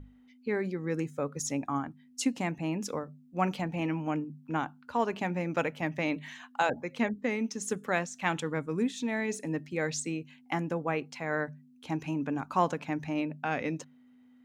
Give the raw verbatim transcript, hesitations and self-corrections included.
Here you're really focusing on two campaigns, or one campaign and one not called a campaign, but a campaign. Uh, the campaign to suppress counter-revolutionaries in the P R C and the White Terror campaign, but not called a campaign. Uh, in